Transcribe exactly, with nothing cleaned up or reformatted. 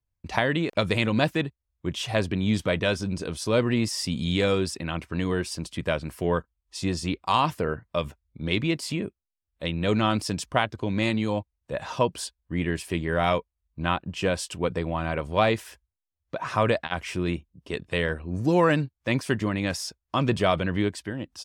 entirety of the Handle method, which has been used by dozens of celebrities, C E Os, and entrepreneurs since two thousand four. She is the author of Maybe It's You, a no-nonsense practical manual that helps readers figure out not just what they want out of life, but how to actually get there. Lauren, thanks for joining us on the Job Interview Experience.